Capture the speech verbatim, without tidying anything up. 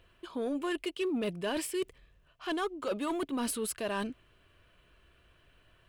Home work کہ مقدارٕ سۭتۍ ہنا گۄبیومت محسوس کران۔